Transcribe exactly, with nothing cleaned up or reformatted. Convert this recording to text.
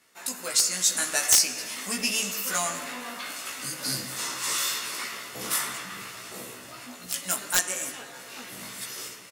Two questions and that's it. We begin from... No, at the end.